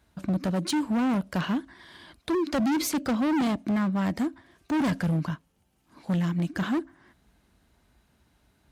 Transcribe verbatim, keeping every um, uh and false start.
متوجہ ہوا اور کہا تم طبیب سے کہو میں اپنا وعدہ پورا کروں گا۔ غلام نے کہا